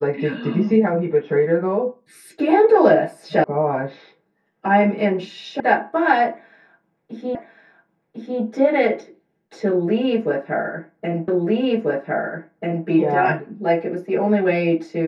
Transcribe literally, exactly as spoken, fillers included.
Like, did, did you see how he betrayed her, though? Scandalous. Gosh. I'm in shock. But he, he did it to leave with her and to leave with her and be yeah. done. Like, it was the only way to